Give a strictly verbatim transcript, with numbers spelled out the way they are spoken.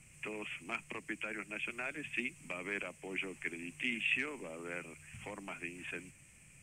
Los más propietarios nacionales, sí, va a haber apoyo crediticio, va a haber formas de incentivo